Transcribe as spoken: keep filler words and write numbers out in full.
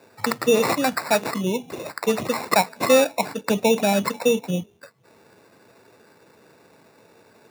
Türkiye'ye kaçmayı destekçi Afrika'da geldi.